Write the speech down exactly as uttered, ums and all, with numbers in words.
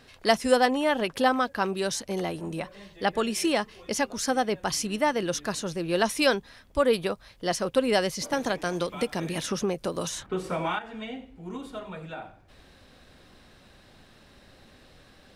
La ciudadanía reclama cambios en la India. La policía es acusada de pasividad en los casos de violación. Por ello, las autoridades están tratando de cambiar sus métodos.